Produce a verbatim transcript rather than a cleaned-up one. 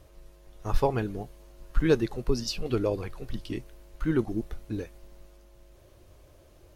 Informellement, plus la décomposition de l'ordre est compliquée, plus le groupe l'est.